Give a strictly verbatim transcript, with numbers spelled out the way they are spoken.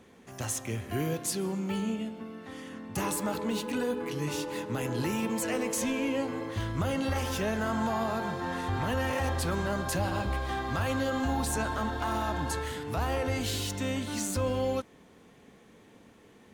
Das gehört zu mir, das macht mich glücklich, mein Lebenselixier, mein Lächeln am Morgen, meine Rettung am Tag, meine Muße am Abend, weil ich dich so